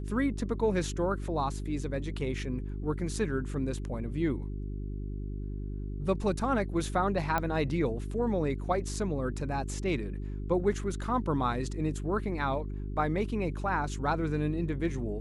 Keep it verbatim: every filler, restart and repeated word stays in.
Three typical historic philosophies of education were considered from this point of view. The Platonic was found to have an ideal formally quite similar to that stated, but which was compromised in its working out by making a class rather than an individual